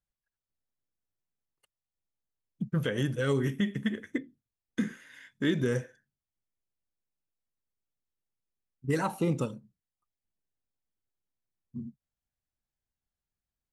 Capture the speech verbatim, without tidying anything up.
بعيد قوي. ايه ده؟ بيلعب فين طيب؟